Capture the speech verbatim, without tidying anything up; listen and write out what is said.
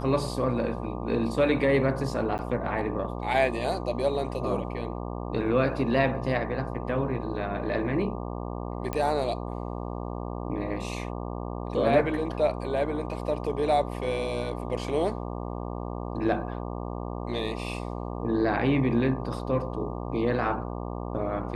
خلص السؤال. السؤال الجاي بقى تسأل على الفرقة عادي بقى. عادي ها، طب يلا انت دورك اه. يلا. دلوقتي اللاعب بتاعي بيلعب في الدوري ال- الألماني. بتاعنا لا. ماشي. اللاعب اللي سؤالك. انت اللاعب اللي انت اخترته بيلعب في في برشلونة. لا. ماشي. اللعيب اللي انت اخترته بيلعب آه، في